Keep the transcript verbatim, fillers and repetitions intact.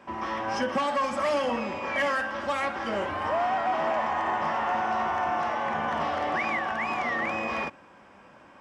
Chicago's own Eric Clapton.